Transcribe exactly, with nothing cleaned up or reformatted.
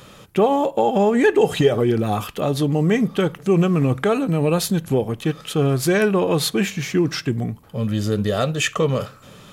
Da oh, je doch hier gelacht. Also im Moment wir nehmen noch Göllen, aber das nicht wahr. Jetzt äh, Säle aus richtig gut Stimmung. Und wie sind die an dich gekommen?